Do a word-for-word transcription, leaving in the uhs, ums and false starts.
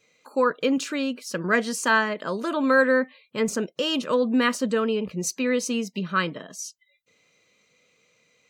court intrigue, some regicide, a little murder, and some age-old Macedonian conspiracies behind us.